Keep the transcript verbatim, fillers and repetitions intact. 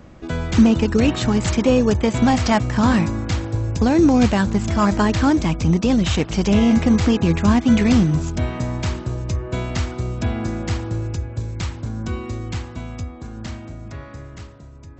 Make a great choice today with this must-have car. Learn more about this car by contacting the dealership today and complete your driving dreams.